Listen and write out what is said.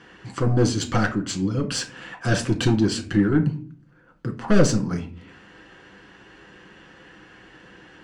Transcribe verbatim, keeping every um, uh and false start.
from Missus Packard's lips as the two disappeared, but presently